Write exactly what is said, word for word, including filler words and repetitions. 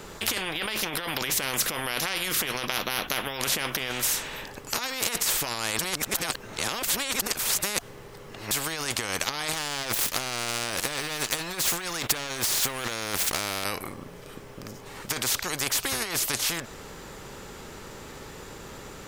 Making, you're making grumbly sounds, comrade. How are you feeling about that, that Roll of Champions? I mean, it's fine. I mean, it's really good. I have, uh, and, and this really does sort of, uh, the, the experience that you